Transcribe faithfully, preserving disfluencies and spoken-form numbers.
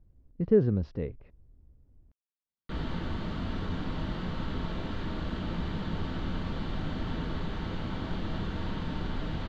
It is a mistake.